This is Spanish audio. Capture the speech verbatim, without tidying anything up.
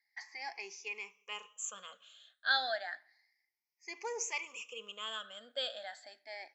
Aseo e higiene personal. Ahora, ¿se puede usar indiscriminadamente el aceite